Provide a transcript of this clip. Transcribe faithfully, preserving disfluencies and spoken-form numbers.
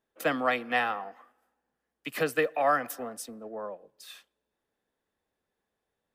them right now because they are influencing the world.